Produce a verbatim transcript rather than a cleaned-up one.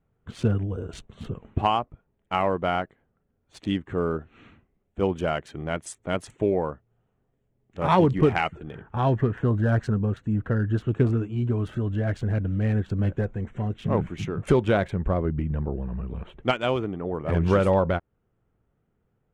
said list. So Pop, Auerbach, Steve Kerr, Phil Jackson. That's that's four. That I, I would you put, have to name. I would put Phil Jackson above Steve Kerr just because of the egos Phil Jackson had to manage to make that thing function. Oh, for sure. Phil Jackson probably be number one on my list. Not, that wasn't in order. That and was Red just... Auerbach.